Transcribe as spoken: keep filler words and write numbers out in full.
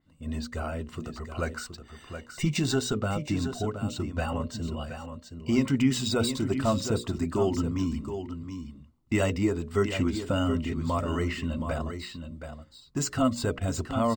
in his Guide for the Perplexed, teaches us about the importance of balance in life. He introduces us to the concept of the golden mean, the idea that virtue is found in moderation and balance. This concept has a powerful